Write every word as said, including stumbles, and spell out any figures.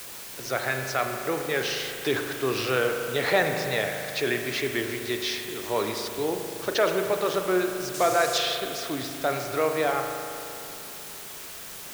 Zachęcam również tych, którzy niechętnie chcieliby siebie widzieć w wojsku, chociażby po to, żeby zbadać swój stan zdrowia,